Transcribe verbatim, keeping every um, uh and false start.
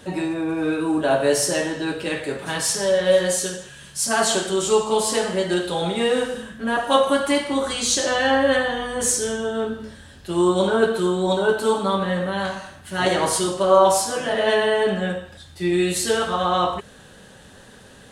Ou la vaisselle de quelques princesses. Sache toujours conserver de ton mieux la propreté pour richesse. Tourne, tourne, tourne en mes mains, faïence ou porcelaine, tu seras plus